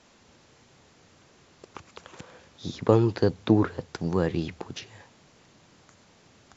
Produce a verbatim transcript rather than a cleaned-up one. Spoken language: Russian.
ебанутая дура тварь ебучая